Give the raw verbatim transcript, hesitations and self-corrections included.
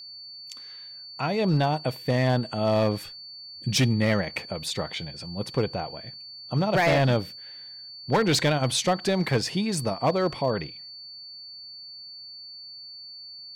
I am not a fan of generic obstructionism. Let's put it that way. I'm not a right. fan of, we're just going to obstruct him because he's the other party.